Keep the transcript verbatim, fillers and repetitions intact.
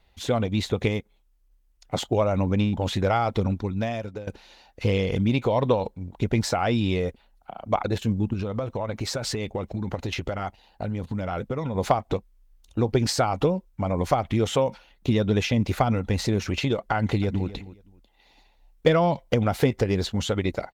visto che a scuola non venivo considerato, ero un po' il nerd, e mi ricordo che pensai eh, bah, adesso mi butto giù dal balcone, chissà se qualcuno parteciperà al mio funerale, però non l'ho fatto. L'ho pensato, ma non l'ho fatto. Io so che gli adolescenti fanno il pensiero del suicidio, anche gli adulti, però è una fetta di responsabilità.